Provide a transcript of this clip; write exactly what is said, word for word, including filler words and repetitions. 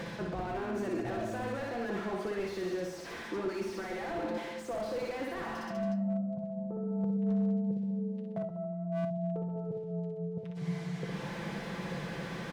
the bottoms and outside with, and then hopefully they should just release right out. So I'll show you guys that.